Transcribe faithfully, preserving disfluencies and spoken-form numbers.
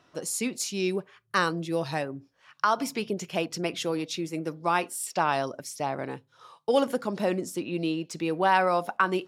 that suits you and your home. I'll be speaking to Kate to make sure you're choosing the right style of stair runner. All of the components that you need to be aware of and the